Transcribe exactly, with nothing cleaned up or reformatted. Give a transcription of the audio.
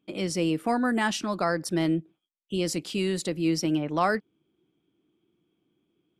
is a former National Guardsman. He is accused of using a large